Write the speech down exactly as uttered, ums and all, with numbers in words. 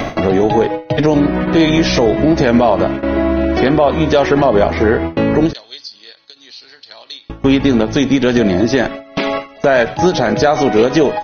有优惠。其中对于手工填报的，填报预交申报表时，中小微企业根据实施条例规定的最低折旧年限，在资产加速折旧